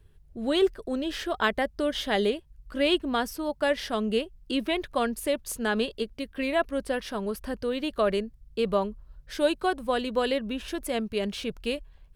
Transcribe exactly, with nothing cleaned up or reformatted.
Wilk ঊনিশশো আটাত্তর সালে ক্রেইগ মাসুওকার সঙ্গে ইভেন্ট কনসেপ্টস নামে একটি ক্রীড়া প্রচার সংস্থা তৈরি করেন এবং সৈকত ভলিবলের বিশ্ব চ্যাম্পিয়নশিপকে